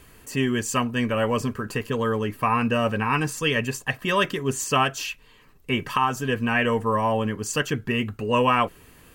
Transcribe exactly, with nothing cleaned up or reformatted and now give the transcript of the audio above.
two is something that I wasn't particularly fond of. And honestly, I just I feel like it was such a positive night overall, and it was such a big blowout.